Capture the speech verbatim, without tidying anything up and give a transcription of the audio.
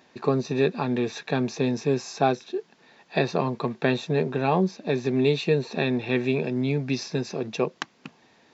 be considered under circumstances such as on compassionate grounds examinations and having A new business or job